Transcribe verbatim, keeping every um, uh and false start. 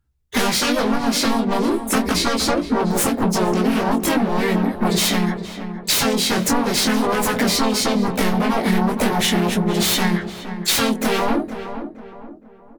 Abashaija n'abashaija babiri z'akashaija babuze kugendera aha muti muhanda burishana. Shaishatu abashaija baz'akashaija nitambura aha muti mushanju burishana. Shaitaano